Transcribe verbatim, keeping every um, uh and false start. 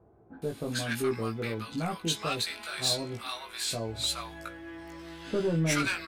Šeit man bija daudz draugu nākītājs, Alvis Sauks. Šodien mēs